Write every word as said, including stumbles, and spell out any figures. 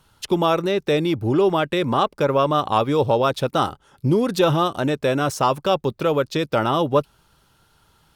રાજકુમારને તેની ભૂલો માટે માફ કરવામાં આવ્યો હોવા છતાં, નૂરજહાં અને તેના સાવકા પુત્ર વચ્ચે તણાવ વધતો હતો.